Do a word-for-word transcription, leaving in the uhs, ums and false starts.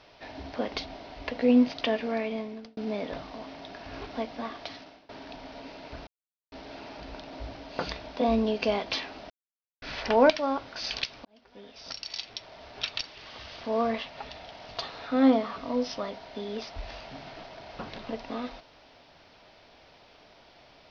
put the green stud right in the middle, like that. Then you get four blocks like these, four tiles like these, like that.